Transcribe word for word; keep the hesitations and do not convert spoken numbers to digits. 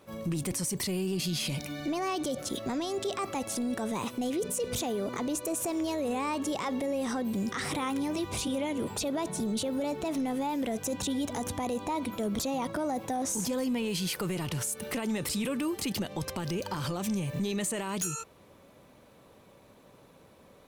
Víte, co si přeje Ježíšek? Milé děti, maminky a tatínkové, nejvíc si přeju, abyste se měli rádi a byli hodní a chránili přírodu. Třeba tím, že budete v novém roce třídit odpady tak dobře jako letos. Udělejme Ježíškovi radost. Chraňme přírodu, tříďme odpady a hlavně mějme se rádi.